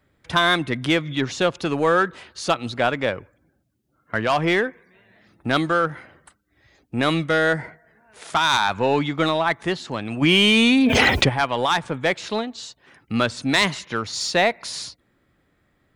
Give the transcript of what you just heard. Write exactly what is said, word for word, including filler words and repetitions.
time to give yourself to the Word, something's got to go. Are y'all here? Number, number five. Oh, you're going to like this one. We, to have a life of excellence, must master sex